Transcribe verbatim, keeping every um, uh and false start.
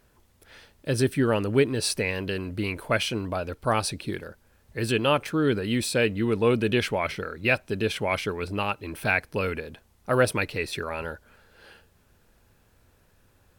As if you're on the witness stand and being questioned by the prosecutor. Is it not true that you said you would load the dishwasher, yet the dishwasher was not in fact loaded? I rest my case, Your Honor.